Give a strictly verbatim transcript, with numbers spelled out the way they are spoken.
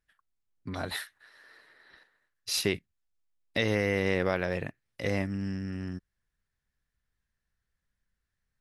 Vale, sí. Eh, vale, a ver. Em,